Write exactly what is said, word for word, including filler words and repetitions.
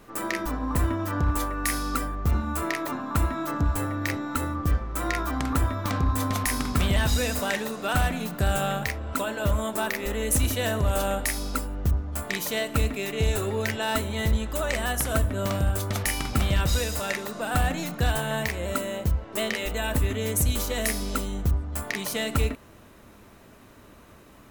pray for àlùbáríkà k'Ọlọ́run bá fèrè síṣẹ́ wa. Iṣẹ́ kékeré owó ńlá yẹn ni kó yá sọ́dọ̀ wa. Mi a pray for àlùbáríkà yẹ lẹ́lẹ́dá fèrè síṣẹ́ mi. Iṣẹ́ kékeré.